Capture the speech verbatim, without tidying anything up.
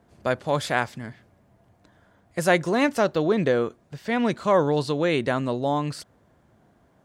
by Paul Schaffner. As I glance out the window, the family car rolls away down the long